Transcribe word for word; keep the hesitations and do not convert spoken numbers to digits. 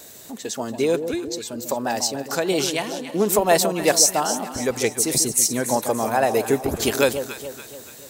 Donc, que ce soit un D E P, que ce soit une formation collégiale ou une formation universitaire. Puis l'objectif, c'est de signer un contrat moral avec eux pour qu'ils reviennent.